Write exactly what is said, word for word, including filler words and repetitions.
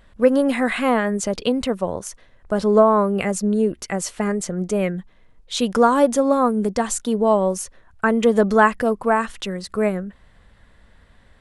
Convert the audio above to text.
wringing her hands at intervals, but long as mute as phantom dim. She glides along the dusky walls, under the black oak rafters grim.